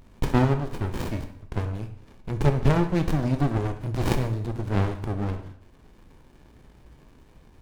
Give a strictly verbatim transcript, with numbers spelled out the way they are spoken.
Follow the first pony, and come directly to lead the rope and descend into the valley for wood.